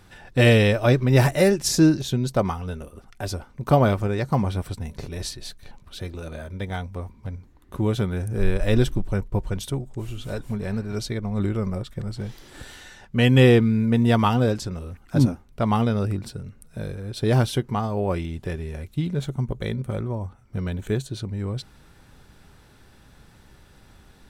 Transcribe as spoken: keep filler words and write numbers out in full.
Øh, og, men jeg har altid syntes, der manglede noget. Altså, nu kommer jeg fra det. Jeg kommer så fra sådan en klassisk projektlederverden, dengang, hvor man kurserne, øh, alle skulle på Prins to-kursus og alt muligt andet. Det er der sikkert nogle af lytterne, der også kender sig. Men, øh, men jeg manglede altid noget. Altså, mm. der manglede noget hele tiden. Øh, så jeg har søgt meget over i, da det er agile, og så kom på banen for alvor med manifestet, som I jo også